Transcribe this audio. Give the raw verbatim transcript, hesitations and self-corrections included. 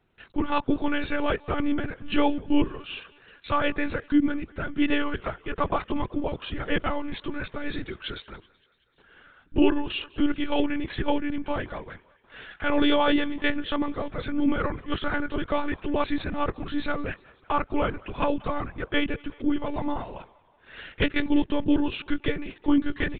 Kun hakukoneeseen laittaa nimen Joe Burrows, saa eteensä kymmenittäin videoita ja tapahtumakuvauksia epäonnistuneesta esityksestä. Burrows pyrki Odiniksi Odinin paikalle. Hän oli jo aiemmin tehnyt samankaltaisen numeron, jossa hänet oli kaalittu lasisen arkun sisälle, arkku laitettu hautaan ja peitetty kuivalla maalla. Hetken kuluttua Burrows kykeni, kuin kykeni,